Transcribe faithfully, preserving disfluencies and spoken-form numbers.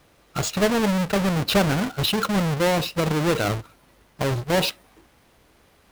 Es troba a la muntanya mitjana, així com en boscs de ribera, els boscs